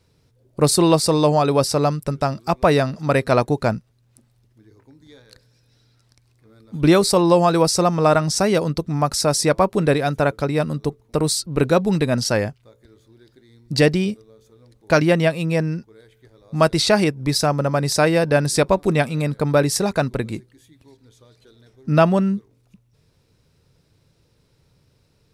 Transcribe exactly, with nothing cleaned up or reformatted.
Rasulullah shallallahu alaihi wasallam tentang apa yang mereka lakukan. Beliau shallallahu alaihi wasallam melarang saya untuk memaksa siapapun dari antara kalian untuk terus bergabung dengan saya. Jadi, kalian yang ingin mati syahid bisa menemani saya, dan siapapun yang ingin kembali silahkan pergi. Namun,